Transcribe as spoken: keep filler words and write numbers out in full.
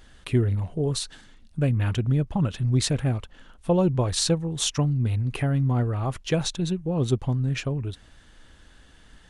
Securing a horse, they mounted me upon it, and we set out, followed by several strong men carrying my raft just as it was upon their shoulders.